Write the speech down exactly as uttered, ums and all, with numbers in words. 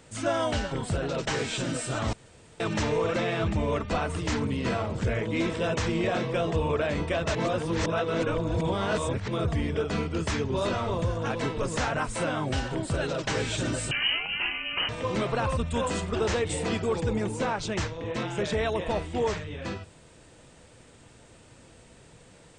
São com Celebration são. Amor é amor, paz e união. Reggae irradia calor em cada azul. Levaram uma vida de desilusão. Há que passar a ação com Celebration são. Um abraço a todos os verdadeiros seguidores da mensagem, seja ela qual for.